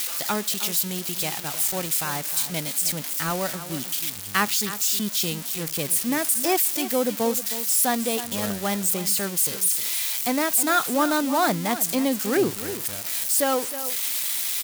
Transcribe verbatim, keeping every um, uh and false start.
Our teachers maybe get about forty-five minutes to an hour a week actually teaching your kids. And that's if they go to both Sunday and Wednesday services. And that's not one-on-one. That's in a group. So